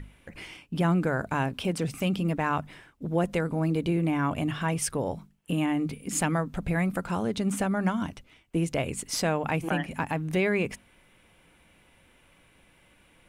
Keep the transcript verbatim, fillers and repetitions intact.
younger. Uh, kids are thinking about what they're going to do now in high school, and some are preparing for college and some are not these days. So I think right. I, I'm very excited